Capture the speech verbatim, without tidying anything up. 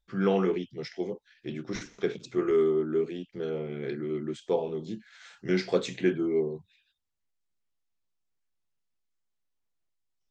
plus lent le rythme, je trouve. Et du coup, je préfère un petit peu le, le rythme euh, et le, le sport en nogi. Mais je pratique les deux. euh.